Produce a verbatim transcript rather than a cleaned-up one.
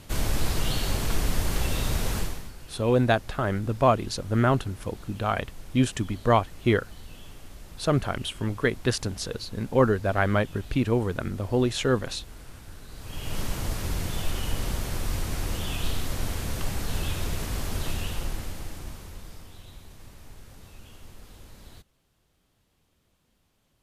So in that time the bodies of the mountain folk who died used to be brought here, sometimes from great distances, in order that I might repeat over them the holy service.